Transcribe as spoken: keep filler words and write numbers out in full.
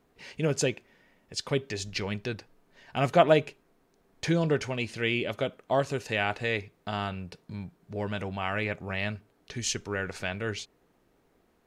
you know, it's like, it's quite disjointed. And I've got like two under twenty-three. I've got Arthur Theate and Warmed O'Mari at Rennes, two super rare defenders.